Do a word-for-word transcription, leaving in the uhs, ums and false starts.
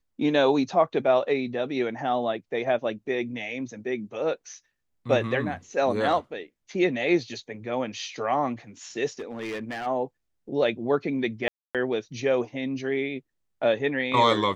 you know, we talked about A E W and how like they have like big names and big books, but mm-hmm. they're not selling yeah. out. But T N A's just been going strong consistently, and now like working together with Joe Hendry, uh, Henry. Oh, I love